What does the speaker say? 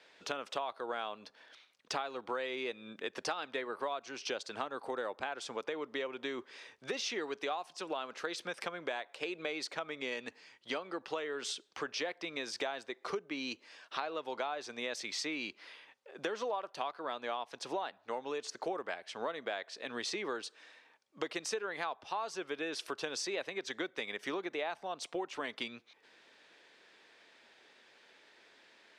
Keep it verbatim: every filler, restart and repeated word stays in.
A ton of talk around Tyler Bray and, at the time, Derek Rogers, Justin Hunter, Cordero Patterson, what they would be able to do this year with the offensive line, with Trey Smith coming back, Cade Mays coming in, younger players projecting as guys that could be high-level guys in the S E C. There's a lot of talk around the offensive line. Normally it's the quarterbacks and running backs and receivers. But considering how positive it is for Tennessee, I think it's a good thing. And if you look at the Athlon Sports ranking,